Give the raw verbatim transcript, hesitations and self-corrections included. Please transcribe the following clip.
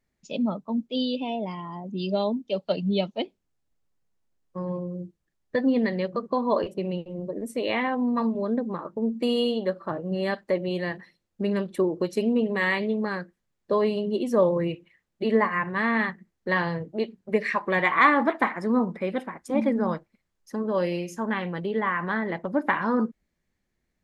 sẽ mở công ty hay là gì không? Kiểu khởi nghiệp ấy. Ờ, tất nhiên là nếu có cơ hội thì mình vẫn sẽ mong muốn được mở công ty, được khởi nghiệp, tại vì là mình làm chủ của chính mình mà. Nhưng mà tôi nghĩ rồi, đi làm á là đi, việc học là đã vất vả đúng không, thấy vất vả Ừ. chết lên rồi, xong rồi sau này mà đi làm á là còn vất vả hơn.